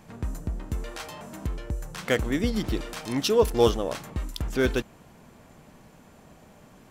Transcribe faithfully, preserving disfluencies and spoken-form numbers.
Как вы видите, ничего сложного. Все это